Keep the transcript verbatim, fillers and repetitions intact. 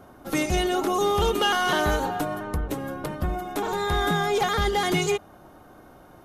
في الغمة